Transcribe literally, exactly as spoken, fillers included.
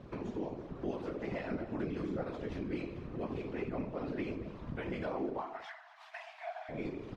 उसको बोल सकते हैं अकॉर्डिंगली उसका रजिस्ट्रेशन भी वहीं पे कंपल्सरी रहेगा, वो पार्टनरशिप नहीं कहलाएगी।